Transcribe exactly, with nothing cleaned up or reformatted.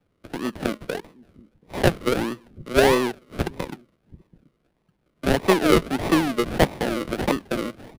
I think we can see the second of something